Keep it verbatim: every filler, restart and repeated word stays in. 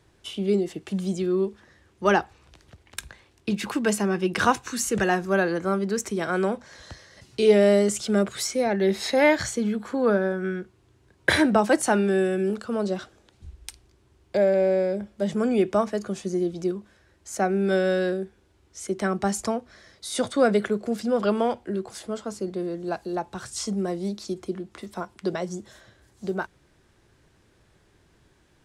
suivez, ne fait plus de vidéos, voilà. Et du coup, bah, ça m'avait grave poussé. Bah, la, voilà, la dernière vidéo, c'était il y a un an. Et euh, ce qui m'a poussé à le faire, c'est du coup... Euh, bah, en fait, ça me... Comment dire euh, bah, je m'ennuyais pas, en fait, quand je faisais des vidéos. Ça me... C'était un passe-temps. Surtout avec le confinement. Vraiment, le confinement, je crois, c'est de, la, la partie de ma vie qui était le plus... Enfin, de ma vie. De ma...